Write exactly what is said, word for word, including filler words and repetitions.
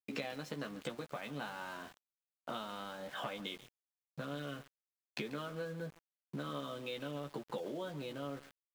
ca nó sẽ nằm trong cái khoảng là uh, hoài niệm. Nó kiểu nó nó nó, nó nghe nó cũ cũ á, nghe nó